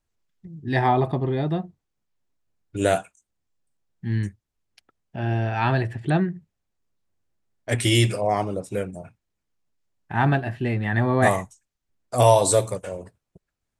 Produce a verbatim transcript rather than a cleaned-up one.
لها علاقة بالرياضة؟ لا. مم. آه عملت أفلام؟ اكيد اه عمل افلام اه. عمل أفلام يعني هو واحد. اه اه ذكر اه.